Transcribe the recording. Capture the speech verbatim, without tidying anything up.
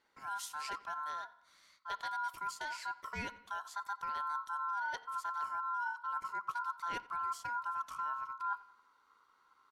Successivement, l'académie française surprise de s'intituler en deux mille, vous avez remis le premier prototype pour le sol de votre œuvre.